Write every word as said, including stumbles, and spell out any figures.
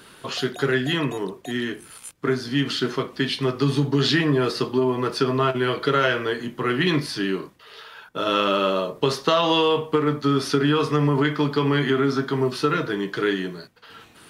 країну і призвівши фактично до зубожіння, особливо національні окраїни і провінцію, постало перед серйозними викликами і ризиками всередині країни.